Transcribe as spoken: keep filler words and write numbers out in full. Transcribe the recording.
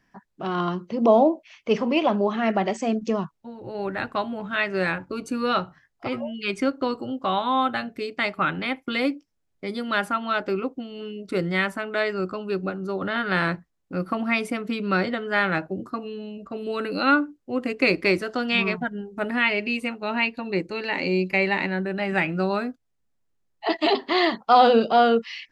ờ, thứ bốn. Thì không biết là mùa hai bà đã xem chưa? Ồ, ồ, đã có mùa hai rồi à? Tôi chưa. Cái ngày trước tôi cũng có đăng ký tài khoản Netflix. Thế nhưng mà xong à, từ lúc chuyển nhà sang đây rồi công việc bận rộn á là ừ, không hay xem phim mấy, đâm ra là cũng không không mua nữa. Ô thế kể kể cho tôi nghe cái Ừ. phần phần hai đấy đi xem có hay không để tôi lại cày lại nào đợt này rảnh rồi. Ừ, ừ.